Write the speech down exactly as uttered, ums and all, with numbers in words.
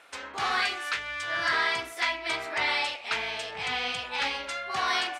Point, the line segment, ray, A, A, A. Point,